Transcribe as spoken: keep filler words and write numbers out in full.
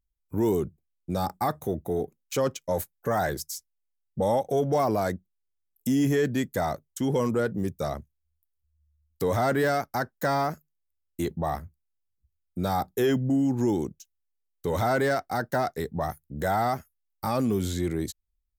Road n'akụkụ Church of Christ, kpọọ ụgbọala ihe dịka two hundred mita, tụgharịa aka ịkpa na Egbu Road, tụgharịa aka ịkpa gaa Anuziri